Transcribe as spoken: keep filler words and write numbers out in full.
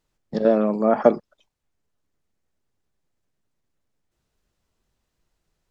يا والله حلو.